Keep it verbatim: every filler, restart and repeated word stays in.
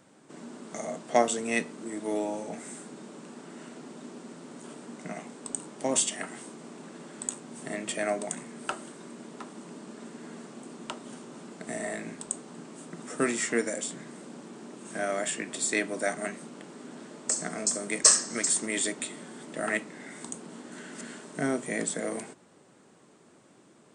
uh, pausing it, we will uh, pause channel and channel one. And I'm pretty sure that's, oh, I should disable that one. Now I'm going to get mixed music, darn it. Okay, so